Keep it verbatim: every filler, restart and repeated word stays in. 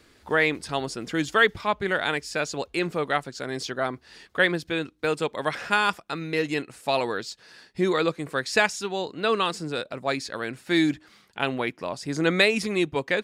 Graham Tomlinson. Through his very popular and accessible infographics on Instagram, Graham has built, built up over half a million followers who are looking for accessible, no-nonsense advice around food and weight loss. He has an amazing new book out